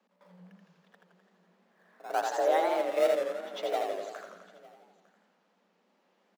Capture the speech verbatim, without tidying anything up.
Расстояние Тверь, Челябинск.